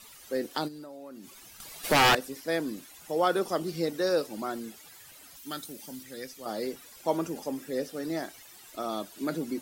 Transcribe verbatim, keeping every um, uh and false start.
เป็น unknown file system เพราะว่าด้วยความที่ header ของมันมันถูก compress ไว้พอมันถูก compress ไว้เนี่ยเอ่อมันถูกบีบ